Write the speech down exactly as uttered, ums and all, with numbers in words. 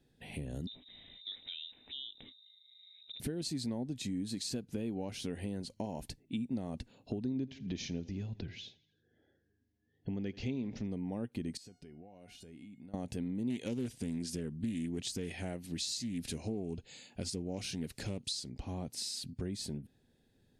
hand. The Pharisees and all the Jews, except they wash their hands oft, eat not, holding the tradition of the elders. And when they came from the market, except they wash, they eat not, and many other things there be, which they have received to hold, as the washing of cups and pots, brasen.